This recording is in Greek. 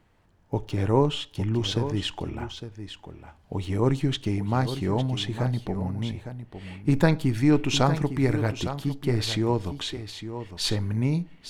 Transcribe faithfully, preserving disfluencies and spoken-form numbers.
Ο καιρός κυλούσε δύσκολα. δύσκολα. Ο Γεώργιος και η Μάχη όμως είχαν υπομονή. Ήταν και οι δύο τους άνθρωποι εργατικοί και αισιόδοξοι, σεμνοί